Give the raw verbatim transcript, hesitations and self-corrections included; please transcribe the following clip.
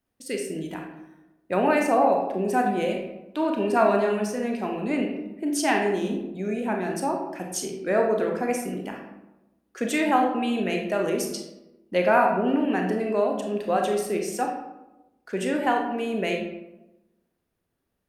수 있습니다. 영어에서 동사 뒤에 또 동사 원형을 쓰는 경우는 흔치 않으니 유의하면서 같이 외워보도록 하겠습니다. Could you help me make the list? 내가 목록 만드는 거 좀 도와줄 수 있어? Could you help me make